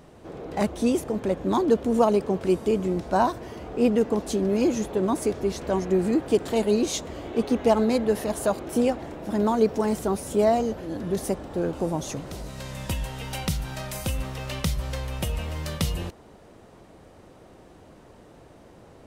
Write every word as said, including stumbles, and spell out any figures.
acquise complètement, de pouvoir les compléter d'une part et de continuer justement cet échange de vues qui est très riche et qui permet de faire sortir vraiment les points essentiels de cette convention.